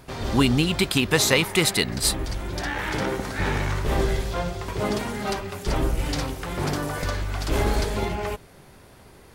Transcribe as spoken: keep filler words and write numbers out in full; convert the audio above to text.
We need to keep a safe distance.